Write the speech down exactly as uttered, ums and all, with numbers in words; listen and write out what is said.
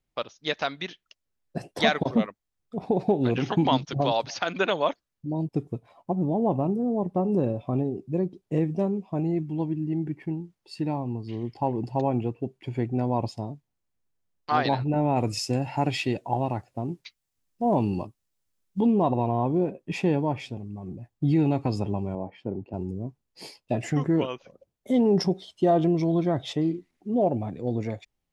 parası. Yeten bir E, yer tamam. kurarım. Bence Olur. çok mantıklı abi. Mantıklı. Sende ne var? Mantıklı. Abi valla bende ne var? Ben de hani direkt evden hani bulabildiğim bütün silahımızı, tav tabanca, top, tüfek ne varsa Allah Aynen. ne verdiyse her şeyi alaraktan, tamam mı? Bunlardan abi şeye başlarım ben de. Yığınak hazırlamaya başlarım kendime. Yani Çok çünkü mantıklı. en çok ihtiyacımız olacak şey normal olacak.